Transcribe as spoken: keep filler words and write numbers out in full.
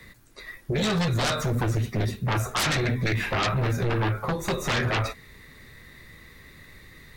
Wir sind sehr zuversichtlich, dass alle Mitgliedstaaten es innerhalb kurzer Zeit ratifizieren.